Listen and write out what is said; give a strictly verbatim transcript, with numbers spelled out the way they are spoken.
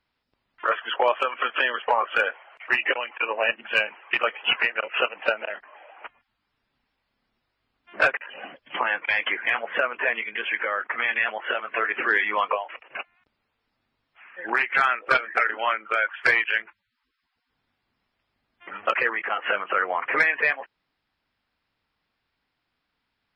Rescue Squad seven fifteen, response set. Three going to the landing zone. You'd like to keep aiming at seven ten there. Okay. Plan, thank you. Animal seven ten, you can disregard. Command Animal seven thirty-three, are you on golf? Recon seven thirty-one, that's staging. Okay, Recon seven thirty-one. Command Animal